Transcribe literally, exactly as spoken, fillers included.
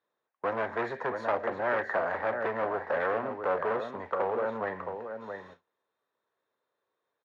When I visited when South I visited America, South I had America, dinner with Aaron, Douglas, Aaron, Nicole, Douglas, and Raymond. Nicole, and Raymond.